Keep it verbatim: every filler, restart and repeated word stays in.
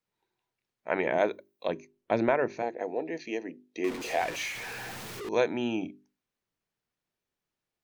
I mean, as like as a matter of fact, I wonder if he ever did catch. Let me